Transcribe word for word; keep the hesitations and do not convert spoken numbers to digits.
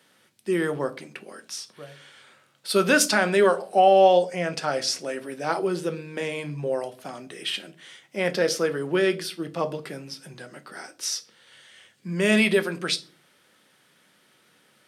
that you're working towards. Right. So this time they were all anti-slavery. That was the main moral foundation. Anti-slavery Whigs, Republicans, and Democrats. Many different pers-